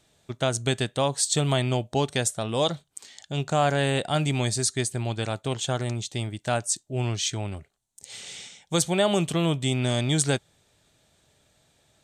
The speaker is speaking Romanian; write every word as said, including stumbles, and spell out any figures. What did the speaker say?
Ascultați B T Talks, cel mai nou podcast al lor, în care Andy Moisescu este moderator și are niște invitați unul și unul. Vă spuneam într-unul din newsletter